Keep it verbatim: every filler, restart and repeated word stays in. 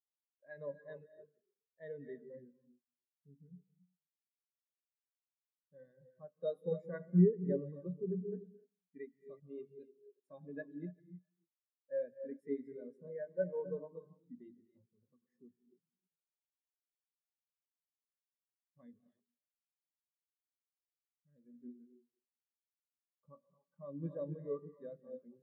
En, o- en, en öndeydi bence. Hı hı. Ee, hatta son şarkıyı yanımızda söylediler. Direkt sahneye, sahneden inip evet, direkt seyirciler arasına geldiler ve orada adamlar hep gibiydi. Bakışıyordu. Aynen. Aynen. Ka- kanlı canlı gördük ya kanka.